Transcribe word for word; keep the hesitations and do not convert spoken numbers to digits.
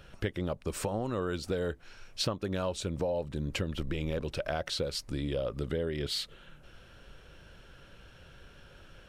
picking up the phone, or is there something else involved in terms of being able to access the uh, the various